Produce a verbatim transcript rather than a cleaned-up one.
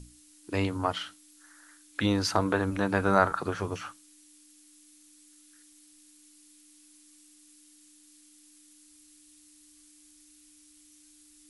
Neyim var? Bir insan benimle neden arkadaş olur?